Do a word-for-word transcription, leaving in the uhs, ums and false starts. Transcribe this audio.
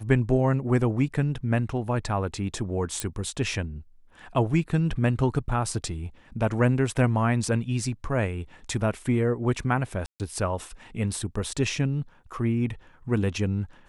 have been born with a weakened mental vitality towards superstition, a weakened mental capacity that renders their minds an easy prey to that fear which manifests itself in superstition, creed, religion,